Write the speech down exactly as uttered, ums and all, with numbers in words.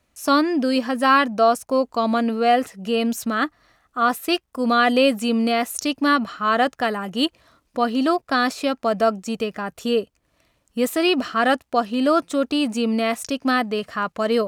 सन् दुई हजार दसको कमनवेल्थ गेम्समा आशिष कुमारले जिम्न्यास्टिकमा भारतका लागि पहिलो काँस्य पदक जितेका थिए, यसरी भारत पहिलोचोटि जिम्न्यास्टिकमा देखा पऱ्यो।